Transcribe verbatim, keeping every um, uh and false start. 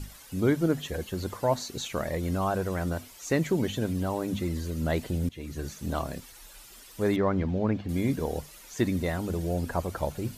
The movement of churches across Australia united around the central mission of knowing Jesus and making Jesus known. Whether you're on your morning commute or sitting down with a warm cup of coffee,